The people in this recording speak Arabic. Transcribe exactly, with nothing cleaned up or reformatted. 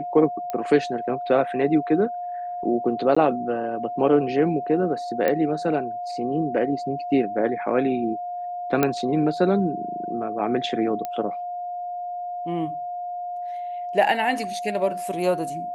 كورة بروفيشنال كمان، كنت بلعب في نادي وكده، وكنت بلعب بتمرن جيم وكده. بس بقالي مثلا سنين، بقالي سنين كتير، بقالي حوالي ثمان سنين مثلا ما بعملش رياضة بصراحة. امم لا انا عندي مشكله برضو في الرياضه دي.